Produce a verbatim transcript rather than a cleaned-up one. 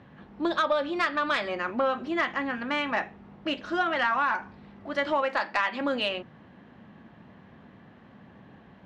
มึงเอาเบอร์พี่นัทมาใหม่เลยนะเบอร์พี่นัทอันนั้นแม่งแบบปิดเครื่องไปแล้วอ่ะกูจะโทรไปจัดการให้มึงเอง